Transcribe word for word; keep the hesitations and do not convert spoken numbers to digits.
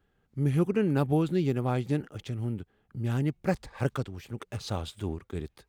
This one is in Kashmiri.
مےٚ ہیوٚک نہٕ نہٕ بوزنہٕ ینہٕ واجِنین أچھن ہُند میانہِ پریٚتھ حرکت وُچھنُك احساس دوٗر كرِتھ ۔